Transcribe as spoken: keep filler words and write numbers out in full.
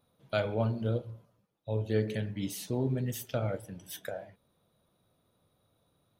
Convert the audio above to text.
I wonder how there can be so many stars in the sky.